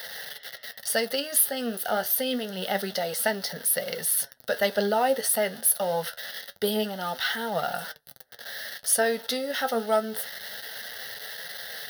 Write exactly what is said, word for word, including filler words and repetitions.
So these things are seemingly everyday sentences, but they belie the sense of being in our power. So do have a run. Th-